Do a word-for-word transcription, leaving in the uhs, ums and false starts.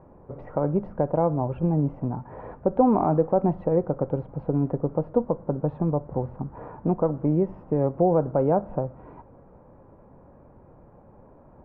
психологическая травма уже нанесена. Потом адекватность человека, который способен на такой поступок, под большим вопросом. Ну, как бы есть повод бояться.